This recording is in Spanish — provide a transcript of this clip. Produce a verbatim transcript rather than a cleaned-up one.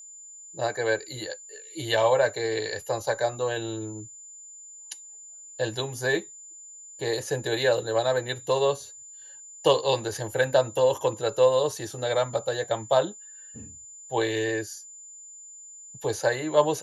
Nada que ver. Y, y ahora que están sacando el, el Doomsday, que es en teoría donde van a venir todos, to, donde se enfrentan todos contra todos y es una gran batalla campal, pues, pues ahí vamos